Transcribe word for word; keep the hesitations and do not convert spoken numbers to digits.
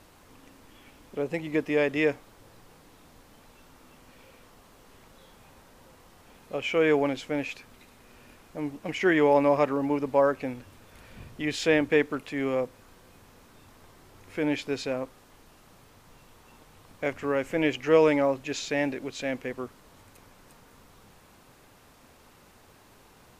But I think you get the idea. I'll show you when it's finished. I'm, I'm sure you all know how to remove the bark and use sandpaper to uh, finish this out. After I finish drilling, I'll just sand it with sandpaper.